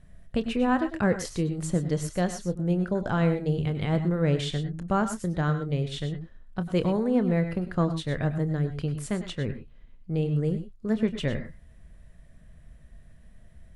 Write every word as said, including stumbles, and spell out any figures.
Patriotic art students have discussed with mingled irony and admiration the Boston domination of the only American culture of the nineteenth century, namely literature.